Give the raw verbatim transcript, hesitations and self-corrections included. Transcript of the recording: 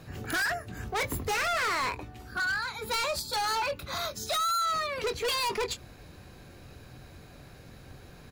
Huh? What's that? Huh? Is that a shark? Shark! Katrina, Katrina!